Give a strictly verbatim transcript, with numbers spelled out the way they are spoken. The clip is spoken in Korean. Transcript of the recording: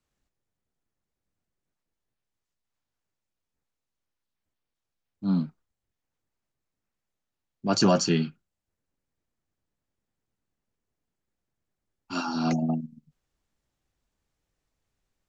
응, 맞지, 맞지. 아,